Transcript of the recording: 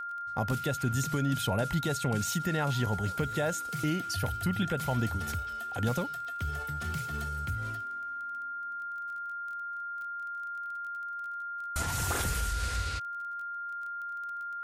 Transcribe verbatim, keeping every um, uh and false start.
Un podcast disponible sur l'application et le site Énergie rubrique podcast et sur toutes les plateformes d'écoute. À bientôt.